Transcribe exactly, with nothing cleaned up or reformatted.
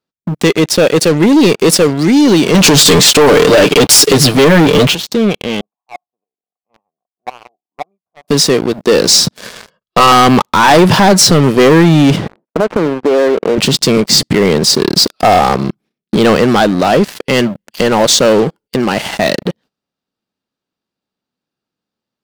it's a it's a really it's a really interesting story. Like it's it's very interesting, and preface it with this. Um, I've had some very very interesting experiences. Um, you know, in my life and and also in my head.